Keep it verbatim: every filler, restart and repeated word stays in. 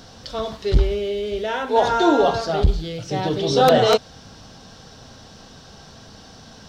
Tremper la main. Au retour, ça. C'est autour de